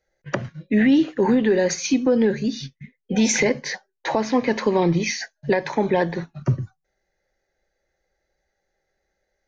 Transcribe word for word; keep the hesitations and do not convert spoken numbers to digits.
huit rue de la Sibonnerie, dix-sept, trois cent quatre-vingt-dix, La Tremblade